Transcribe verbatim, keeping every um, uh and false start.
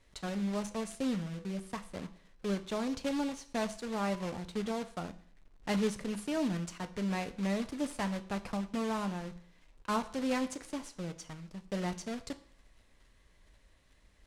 Tony was Orsino, the assassin, who had joined him on his first arrival at Udolpho, and whose concealment had been made known to the Senate by Count Morano, after the unsuccessful attempt of the letter to